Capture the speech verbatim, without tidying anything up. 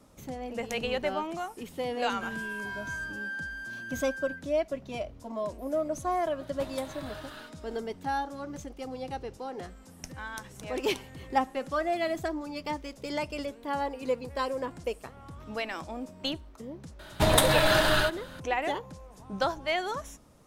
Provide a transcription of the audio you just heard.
Se ve lindo. Desde que yo te pongo, y se ve lo amas. Lindo, sí. ¿Que sabes por qué? Porque como uno no sabe de repente maquillarse mucho, cuando me echaba rubor me sentía muñeca pepona. Ah, sí. Porque las peponas eran esas muñecas de tela que le estaban y le pintaban unas pecas. Bueno, un tip. ¿Eh? Claro, ¿ya? Dos dedos